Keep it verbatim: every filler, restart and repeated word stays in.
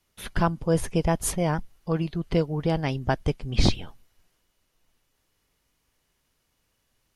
Kanpo ez geratzea, hori dute gurean hainbatek misio.